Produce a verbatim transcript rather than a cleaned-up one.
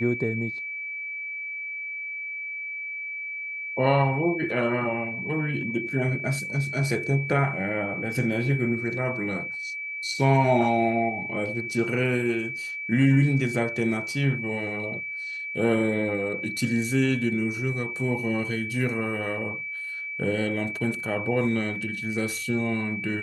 géothermique. Oh, oui, oui, euh, oui, oui, depuis un, un- un- un certain temps, euh, les énergies renouvelables sont, euh, je dirais, l'une des alternatives euh, euh, utilisées de nos jours pour euh, réduire euh, euh, l'empreinte carbone de l'utilisation de